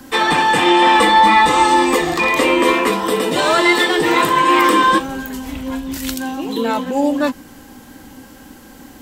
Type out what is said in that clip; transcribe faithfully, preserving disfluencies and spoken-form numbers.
Nabunga